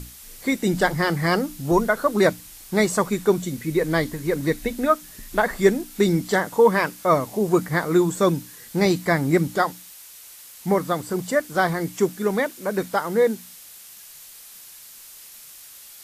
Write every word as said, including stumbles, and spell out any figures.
Khi tình trạng hạn hán vốn đã khốc liệt, ngay sau khi công trình thủy điện này thực hiện việc tích nước đã khiến tình trạng khô hạn ở khu vực hạ lưu sông ngày càng nghiêm trọng. Một dòng sông chết dài hàng chục km đã được tạo nên